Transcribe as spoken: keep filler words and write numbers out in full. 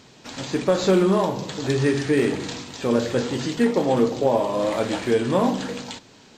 Ce n'est pas seulement des effets sur la spasticité, comme on le croit habituellement,